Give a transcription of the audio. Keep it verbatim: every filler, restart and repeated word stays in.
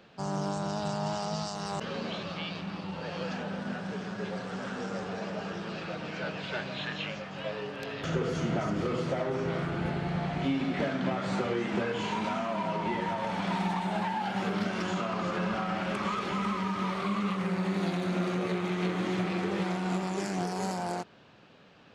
Kowski tam został i Kępa stoi też na odjechał